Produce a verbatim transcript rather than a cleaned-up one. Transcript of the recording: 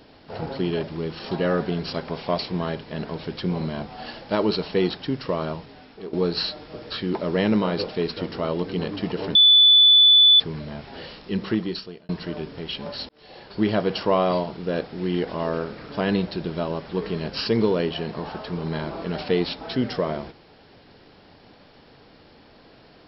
completed with fludarabine, cyclophosphamide, and ofatumumab. That was a phase two trial. It was to a randomized phase two trial looking at two different ofatumumab in previously untreated patients. We have a trial that we are planning to develop looking at single agent ofatumumab in a phase two trial.